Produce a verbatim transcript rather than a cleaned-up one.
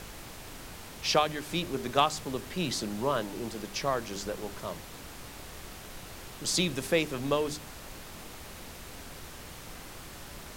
Shod your feet with the gospel of peace and run into the charges that will come. Receive the faith of Moses.